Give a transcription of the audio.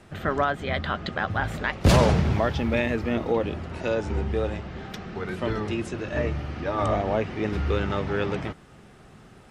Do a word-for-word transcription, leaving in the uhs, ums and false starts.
For Rozzy, I talked about last night. Oh, marching band has been ordered. Cuz in the building. What it From do? the D to the A. Yeah. My wife be in the building over here looking.